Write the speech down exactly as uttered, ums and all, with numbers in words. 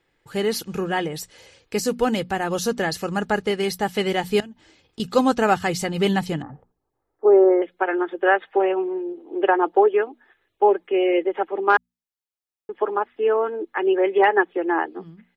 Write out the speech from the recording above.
mujeres rurales. ¿Qué supone para vosotras formar parte de esta federación y cómo trabajáis a nivel nacional? Pues para nosotras fue un gran apoyo porque de esa forma formación a nivel ya nacional, ¿no? Uh-huh.